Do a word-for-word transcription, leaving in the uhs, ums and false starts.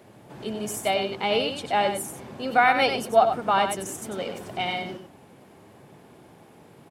in this day and age, as the environment is what provides us to live, and